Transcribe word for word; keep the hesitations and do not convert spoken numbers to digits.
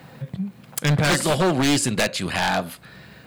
Because the whole reason that you have